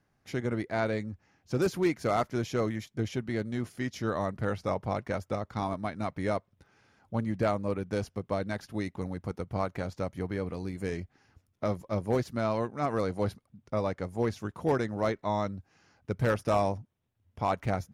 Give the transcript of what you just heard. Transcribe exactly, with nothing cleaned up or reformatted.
Actually going to be adding, so this week, so after the show, you sh- there should be a new feature on peristyle podcast dot com. It might not be up when you downloaded this, but by next week when we put the podcast up, you'll be able to leave a a, a voicemail, or not really a voice, uh, like a voice recording right on the Peristyle Podcast